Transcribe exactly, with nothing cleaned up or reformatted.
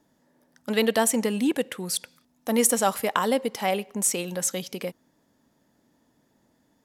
Und wenn du das in der Liebe tust, dann ist das auch für alle beteiligten Seelen das Richtige.